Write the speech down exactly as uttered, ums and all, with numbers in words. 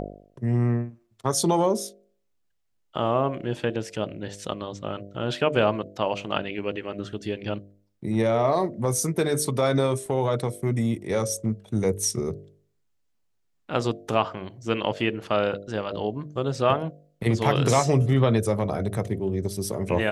Hm, hast du noch was? Ähm, mir fällt jetzt gerade nichts anderes ein. Äh, Ich glaube, wir haben da auch schon einige, über die man diskutieren kann. Ja, was sind denn jetzt so deine Vorreiter für die ersten Plätze? Also Drachen sind auf jeden Fall sehr weit oben, würde ich sagen. Ey, wir So packen Drachen ist, und Wyvern jetzt einfach in eine Kategorie. Das ist einfach. ja,